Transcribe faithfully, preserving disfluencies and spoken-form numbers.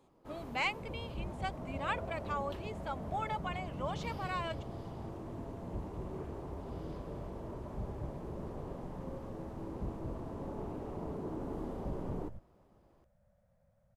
હું બેંકની હિંસક ધિરાણ પ્રથાઓથી સંપૂર્ણપણે રોષે ભરાયો છું.